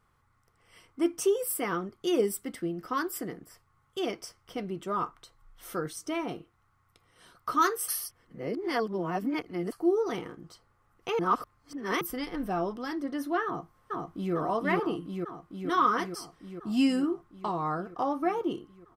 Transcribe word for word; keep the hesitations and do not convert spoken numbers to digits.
The T sound is between consonants. It can be dropped. First day. Consonant schoolland. And consonant and vowel blended as well. You're already. You're, you're not. You are already.